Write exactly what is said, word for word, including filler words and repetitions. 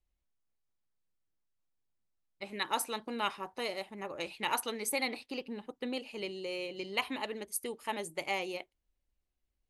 احنا اصلا كنا حاطين، احنا احنا اصلا نسينا نحكي لك ان نحط ملح لل... للحمه قبل ما تستوي بخمس دقائق.